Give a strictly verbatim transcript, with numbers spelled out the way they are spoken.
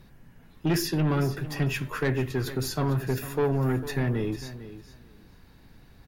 Listed among potential creditors were some of her former attorneys.